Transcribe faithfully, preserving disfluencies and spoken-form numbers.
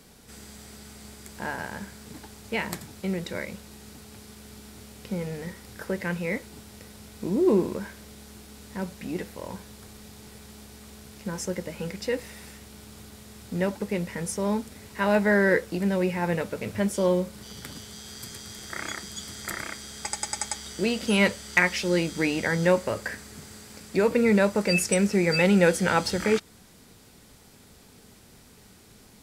uh, yeah, inventory. Can click on here. Ooh, how beautiful. You can also look at the handkerchief, notebook and pencil. However, even though we have a notebook and pencil, we can't actually read our notebook. You open your notebook and skim through your many notes and observations.